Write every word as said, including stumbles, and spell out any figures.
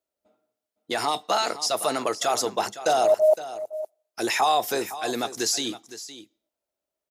यहाँ पर सफ़ा नंबर चार सौ बहत्तर अल हाफिज़ अल मक़दसी